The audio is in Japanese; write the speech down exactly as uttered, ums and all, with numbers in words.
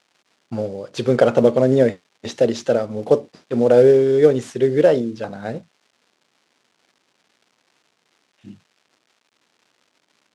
もう自分からタバコの匂いしたりしたら、もう怒ってもらうようにするぐらいじゃない？うん。